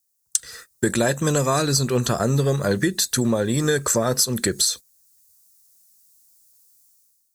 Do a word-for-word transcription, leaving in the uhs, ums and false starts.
Begleitminerale sind unter anderem Albit, Turmaline, Quarz und Gips.